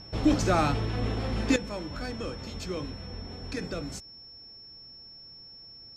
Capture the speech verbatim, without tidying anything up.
Quốc gia, Tiền Phong khai mở thị trường, kiên tâm